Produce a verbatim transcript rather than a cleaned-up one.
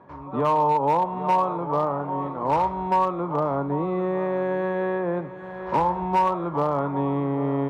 یا ام البنین ام البنین ام البنین